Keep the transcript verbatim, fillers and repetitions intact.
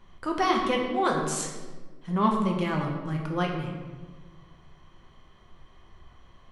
Go back at once!" And off they galloped like lightning.